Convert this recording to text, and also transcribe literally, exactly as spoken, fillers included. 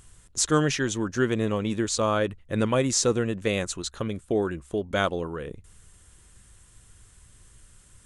Skirmishers were driven in on either side, and the mighty Southern advance was coming forward in full battle array.